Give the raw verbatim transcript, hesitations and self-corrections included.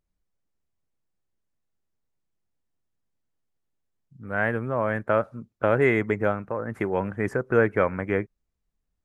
Đấy đúng rồi, tớ tớ thì bình thường tôi chỉ uống thì sữa tươi kiểu mấy cái